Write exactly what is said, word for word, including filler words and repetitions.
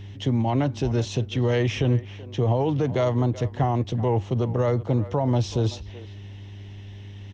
to monitor the situation, to hold the government accountable for the broken promises.